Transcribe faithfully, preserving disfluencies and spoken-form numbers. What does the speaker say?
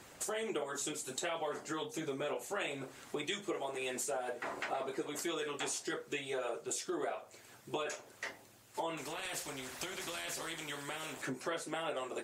frame doors, since the towel bar is drilled through the metal frame, we do put them on the inside uh, because we feel it'll just strip the uh, the screw out. But on glass, when you through the glass or even you're mounted, compressed mounted onto the